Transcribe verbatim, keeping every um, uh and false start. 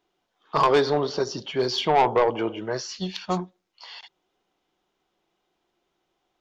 En raison de sa situation en bordure du massif,